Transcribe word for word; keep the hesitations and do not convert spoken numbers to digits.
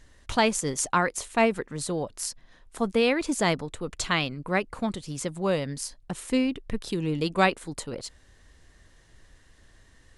places are its favourite resorts, for there it is able to obtain great quantities of worms, a food peculiarly grateful to it.